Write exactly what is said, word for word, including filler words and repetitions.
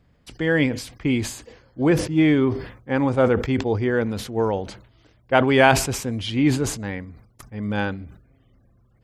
experience peace with you and with other people here in this world. God, we ask this in Jesus' name. Amen.